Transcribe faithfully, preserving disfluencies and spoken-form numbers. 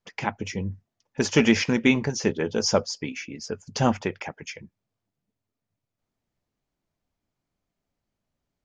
The capuchin has traditionally been considered a subspecies of the tufted capuchin.